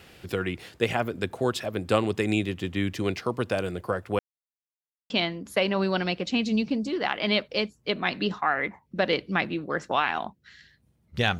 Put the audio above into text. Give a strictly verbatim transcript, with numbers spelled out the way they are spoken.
thirty. They haven't, the courts haven't done what they needed to do to interpret that in the correct way. Can say, no, we want to make a change, and you can do that. And it, it, it might be hard, but it might be worthwhile. Yeah.